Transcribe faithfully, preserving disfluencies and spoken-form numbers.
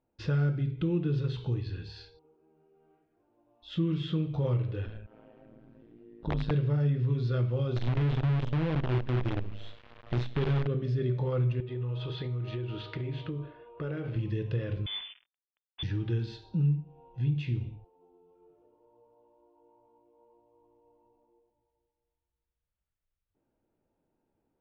sabe todas as coisas. Sursum corda, conservai-vos a vós mesmos no amor de Deus, esperando a misericórdia de nosso Senhor Jesus Cristo para a vida eterna. Judas um, vinte e um.